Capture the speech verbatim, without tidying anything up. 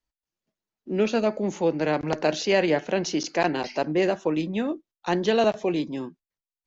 No s'ha de confondre amb la terciària franciscana, també de Foligno, Àngela de Foligno.